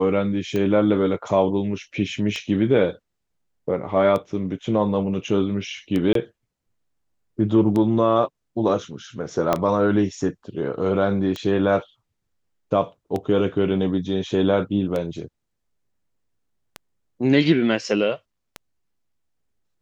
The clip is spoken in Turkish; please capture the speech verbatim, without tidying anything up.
öğrendiği şeylerle böyle kavrulmuş, pişmiş gibi de böyle hayatın bütün anlamını çözmüş gibi bir durgunluğa ulaşmış mesela. Bana öyle hissettiriyor. Öğrendiği şeyler kitap okuyarak öğrenebileceğin şeyler değil bence. Ne gibi mesela?